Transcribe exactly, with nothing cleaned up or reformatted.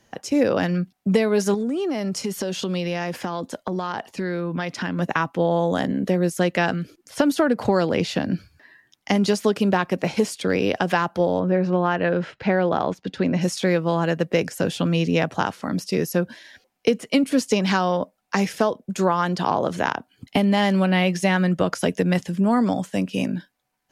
too. And there was a lean into social media, I felt a lot through my time with Apple. And there was like um, some sort of correlation. And just looking back at the history of Apple, there's a lot of parallels between the history of a lot of the big social media platforms too. So it's interesting how I felt drawn to all of that. And then when I examined books like The Myth of Normal, thinking,